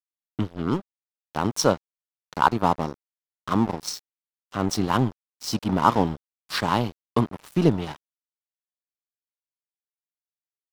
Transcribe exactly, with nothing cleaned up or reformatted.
Mhm. Danzer, Radiwaberl, Ambros, Hansi Lang, Sigi Maron, Schei und noch viele mehr.